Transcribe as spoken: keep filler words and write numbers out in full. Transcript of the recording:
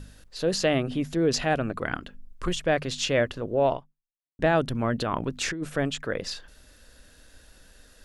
So saying, he threw his hat on the ground, pushed back his chair to the wall, bowed to Mordaunt with true French grace.